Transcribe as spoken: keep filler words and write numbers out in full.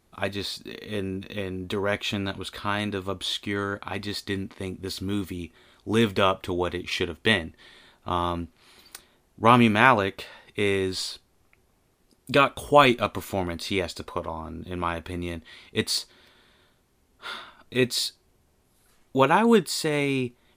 I just, in, in direction that was kind of obscure, I just didn't think this movie lived up to what it should have been. Um, Rami Malek is got quite a performance he has to put on, in my opinion. It's, it's what I would say